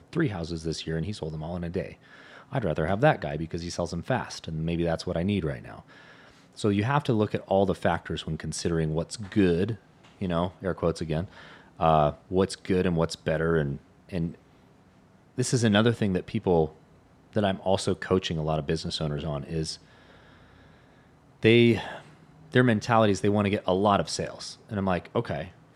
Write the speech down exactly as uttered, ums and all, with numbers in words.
three houses this year and he sold them all in a day. I'd rather have that guy because he sells them fast, and maybe that's what I need right now. So you have to look at all the factors when considering what's good, you know, air quotes again, uh, what's good and what's better. And, and this is another thing that people, that I'm also coaching a lot of business owners on, is they, their mentality is they want to get a lot of sales. And I'm like, okay,